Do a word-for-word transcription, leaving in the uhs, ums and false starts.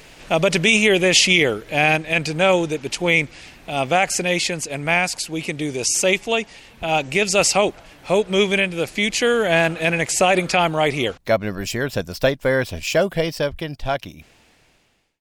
Uh, but to be here this year and, and to know that between uh, vaccinations and masks we can do this safely uh, gives us hope. Hope moving into the future and, and an exciting time right here. Governor Beshear said the state fair is a showcase of Kentucky.